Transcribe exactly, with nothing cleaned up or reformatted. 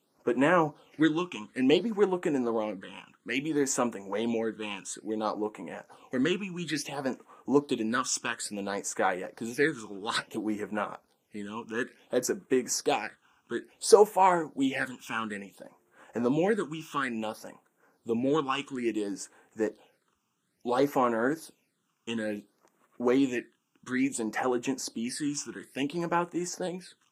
But now we're looking, and maybe we're looking in the wrong band. Maybe there's something way more advanced that we're not looking at. Or maybe we just haven't looked at enough specks in the night sky yet, because there's a lot that we have not. You know, that that's a big sky. But so far, we haven't found anything. And the more that we find nothing, the more likely it is that life on Earth, in a way that breeds intelligent species that are thinking about these things,